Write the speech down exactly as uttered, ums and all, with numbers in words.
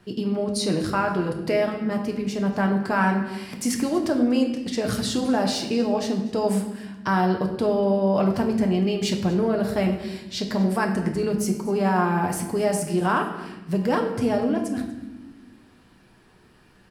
אימוץ של אחד או יותר מהטיפים שנתנו כאן. תזכרו תמיד שחשוב להשאיר רושם טוב על אותו, על אותם מתעניינים שפנו אליכם, שכמובן תגדילו את סיכוי, סיכוי הסגירה, וגם תיעלו לעצמכם